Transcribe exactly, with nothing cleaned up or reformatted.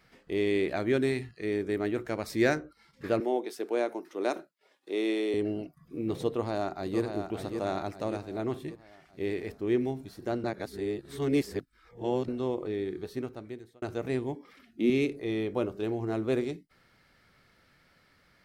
eh, aviones eh, de mayor capacidad, de tal modo que se pueda controlar. Eh, nosotros a, ayer, incluso hasta altas horas de la noche, eh, estuvimos visitando a casa de Sonice, o eh, vecinos también en zonas de riesgo, y eh, bueno, tenemos un albergue